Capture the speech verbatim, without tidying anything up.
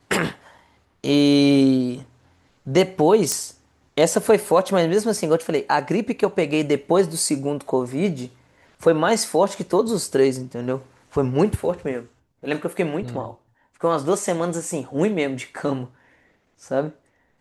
E depois, essa foi forte, mas mesmo assim, igual eu te falei, a gripe que eu peguei depois do segundo Covid foi mais forte que todos os três, entendeu? Foi muito forte mesmo. Eu lembro que eu fiquei muito Hum. mal. Fiquei umas duas semanas assim, ruim mesmo de cama, sabe?